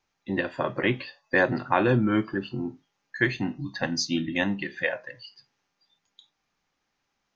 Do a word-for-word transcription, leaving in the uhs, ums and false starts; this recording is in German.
In der Fabrik werden alle möglichen Küchenutensilien gefertigt.